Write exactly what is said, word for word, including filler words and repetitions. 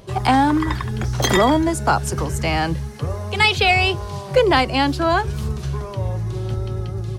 am blowing this popsicle stand. Good night, Sherry. Good night, Angela.